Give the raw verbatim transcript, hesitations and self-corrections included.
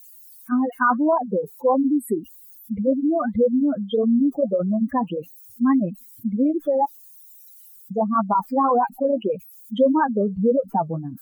ᱟᱨ ᱟᱵᱚᱣᱟᱜ ᱫᱚ ᱠᱚᱢ ᱵᱮᱥᱤ ᱰᱷᱮᱨ ᱧᱚᱜ ᱰᱷᱮᱨ ᱧᱚᱜ ᱡᱚᱢ ᱧᱩ ᱠᱚᱫᱚ ᱱᱚᱝᱠᱟ ᱜᱮ, ᱢᱟᱱᱮ ᱰᱷᱮᱨ ᱯᱮᱲᱟ ᱡᱟᱦᱟᱸ ᱵᱟᱯᱞᱟ ᱚᱲᱟᱜ ᱠᱚᱨᱮ ᱜᱮ ᱡᱚᱢᱟᱜ ᱫᱚ ᱰᱷᱮᱨᱚᱜ ᱛᱟᱵᱚᱱᱟ।